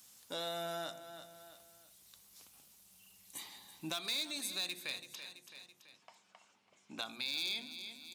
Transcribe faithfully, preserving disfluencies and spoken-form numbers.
Uh, the main is very fat. The main